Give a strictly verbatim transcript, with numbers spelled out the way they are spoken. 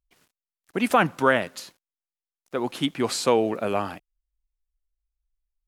Where do you find bread that will keep your soul alive?